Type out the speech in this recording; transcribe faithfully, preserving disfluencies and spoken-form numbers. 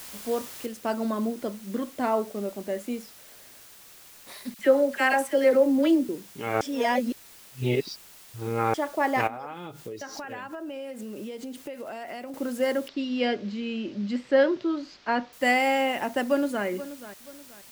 for, porque eles pagam uma multa brutal quando acontece isso. Então o cara acelerou muito. Ah, e aí isso. Ah, chacoalhava, ah, chacoalhava é. mesmo. E a gente pegou. Era um cruzeiro que ia de, de Santos até, até Buenos Aires. Buenos Aires.